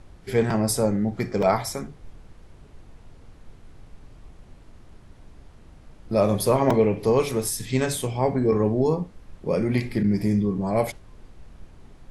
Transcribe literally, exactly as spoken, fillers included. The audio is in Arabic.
فينها مثلا ممكن تبقى احسن؟ لا انا بصراحة ما جربتهاش، بس في ناس صحابي جربوها وقالوا لي الكلمتين دول، معرفش.